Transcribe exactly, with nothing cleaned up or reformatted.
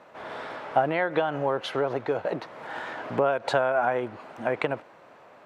An air gun works really good, but uh, I, I can